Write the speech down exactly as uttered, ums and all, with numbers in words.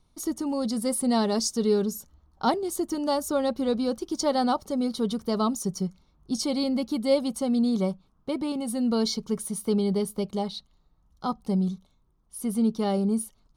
Sütü mucizesini araştırıyoruz. Anne sütünden sonra probiyotik içeren Aptamil Çocuk Devam Sütü, içeriğindeki D vitaminiyle bebeğinizin bağışıklık sistemini destekler. Aptamil, sizin hikayeniz,